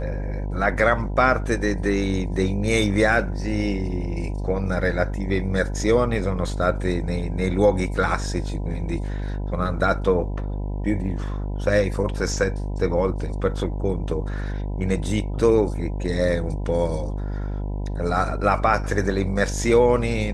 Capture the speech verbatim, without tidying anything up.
Eh, la gran parte de- dei, dei miei viaggi con relative immersioni sono stati nei, nei luoghi classici, quindi sono andato più di sei, forse sette volte, ho perso il conto, in Egitto, che, che è un po' la, la patria delle immersioni,